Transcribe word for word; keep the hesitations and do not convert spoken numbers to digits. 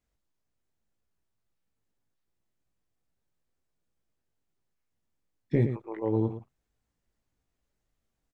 Sí, no, no lo dudo.